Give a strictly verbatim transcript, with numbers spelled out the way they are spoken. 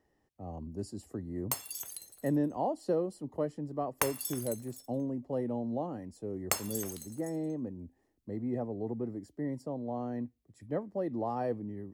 um, this is for you. And then also some questions about folks who have just only played online. So you're familiar with the game and maybe you have a little bit of experience online, but you've never played live and you're